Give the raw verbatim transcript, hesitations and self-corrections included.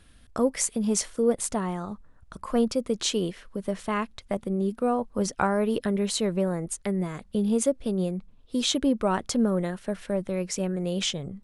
Oakes, in his fluent style, acquainted the chief with the fact that the Negro was already under surveillance and that, in his opinion, he should be brought to Mona for further examination.